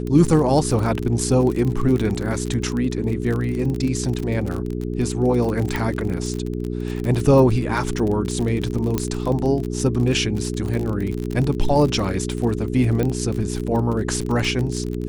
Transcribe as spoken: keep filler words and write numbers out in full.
Luther also had been so imprudent as to treat in a very indecent manner his royal antagonist, and though he afterwards made the most humble submissions to Henry and apologized for the vehemence of his former expressions,